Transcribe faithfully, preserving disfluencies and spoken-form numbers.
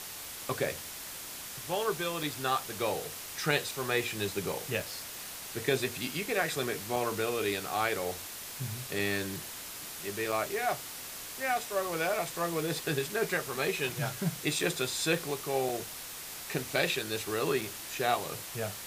Okay. Vulnerability is not the goal. Transformation is the goal. Yes. Because if you, you can actually make vulnerability an idol, mm-hmm. and you'd be like, yeah, yeah, I struggle with that. I struggle with this. There's no transformation. Yeah. It's just a cyclical confession that's really shallow. Yeah.